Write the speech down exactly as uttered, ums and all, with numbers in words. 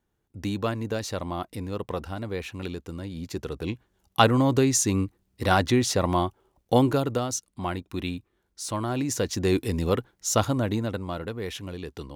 ദീപാന്നിത ശർമ എന്നിവർ പ്രധാന വേഷങ്ങളിലെത്തുന്ന ഈ ചിത്രത്തിൽ അരുണോദയ് സിംഗ്, രാജേഷ് ശർമ്മ, ഓംകാർ ദാസ് മണിക്പുരി, സൊണാലി സച്ദേവ് എന്നിവർ സഹനടീനടന്മാരുടെ വേഷങ്ങളിലെത്തുന്നു.